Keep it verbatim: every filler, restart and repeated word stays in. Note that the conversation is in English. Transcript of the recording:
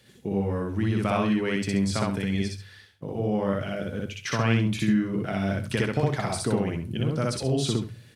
or reevaluating something is, or uh, trying to uh, get a podcast going. You know, that's also